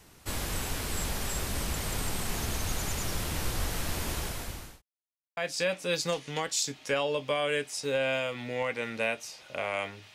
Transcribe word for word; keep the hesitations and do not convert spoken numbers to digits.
Besides that, there's not much to tell about it uh, more than that. Um,